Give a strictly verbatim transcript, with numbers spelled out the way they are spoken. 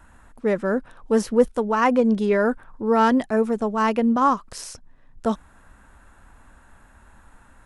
River was with the wagon gear run over the wagon box. The